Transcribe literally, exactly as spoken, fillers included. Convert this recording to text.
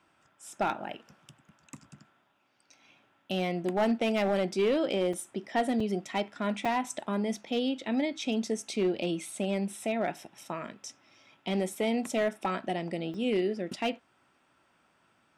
Spotlight. And the one thing I want to do is, because I'm using type contrast on this page, I'm going to change this to a sans serif font. And the sans serif font that I'm going to use, or type,